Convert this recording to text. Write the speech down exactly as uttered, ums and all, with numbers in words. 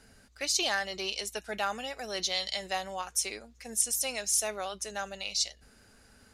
Christianity is the predominant religion in Vanuatu, consisting of several denominations.